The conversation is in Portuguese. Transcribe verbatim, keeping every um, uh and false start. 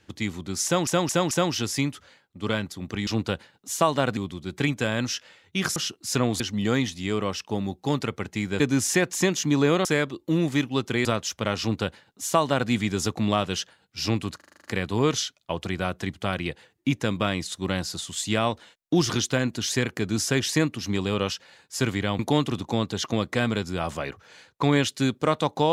Desportivo de São, São, São, São Jacinto, durante um período junta saldardiudo de trinta anos, e serão os seis milhões de euros como contrapartida de setecentos mil euros, recebe um vírgula três usados para a junta saldar dívidas acumuladas junto de credores, autoridade tributária e também segurança social. Os restantes, cerca de seiscentos mil euros, servirão de encontro de contas com a Câmara de Aveiro. Com este protocolo,